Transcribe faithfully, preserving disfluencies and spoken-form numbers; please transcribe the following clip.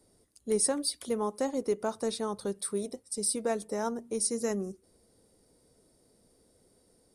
Les sommes supplémentaires étaient partagées entre Tweed, ses subalternes et ses amis.